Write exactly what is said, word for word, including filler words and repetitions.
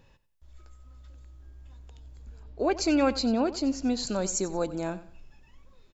очень очень очень смешной сегодня